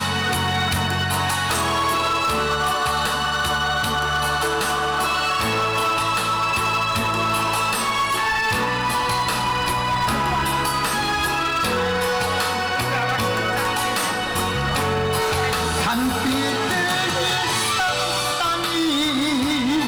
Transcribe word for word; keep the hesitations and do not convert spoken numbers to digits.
산비들의 산산이